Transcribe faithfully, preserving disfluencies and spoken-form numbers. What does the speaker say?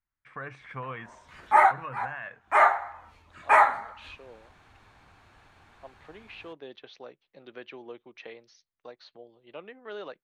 Fresh choice. What was that? I'm not sure. I'm pretty sure they're just like individual local chains, like smaller. You don't even really like